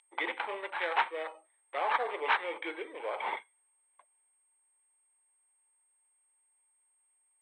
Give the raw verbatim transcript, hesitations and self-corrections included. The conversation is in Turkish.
geri kalanına kıyasla daha fazla basın özgürlüğü mü var?